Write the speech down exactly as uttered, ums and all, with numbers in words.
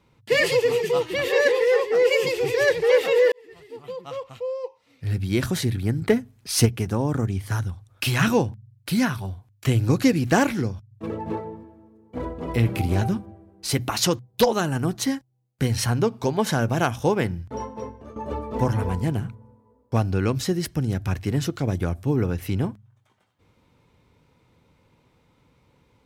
El viejo sirviente se quedó horrorizado. ¿Qué hago? ¿Qué hago? ¡Tengo que evitarlo! El criado se pasó toda la noche pensando cómo salvar al joven. Por la mañana, cuando el hombre se disponía a partir en su caballo al pueblo vecino,